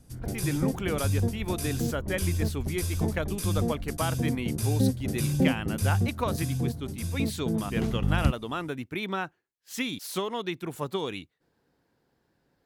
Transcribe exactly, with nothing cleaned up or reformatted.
del nucleo radioattivo del satellite sovietico caduto da qualche parte nei boschi del Canada e cose di questo tipo. Insomma, per tornare alla domanda di prima, sì, sono dei truffatori.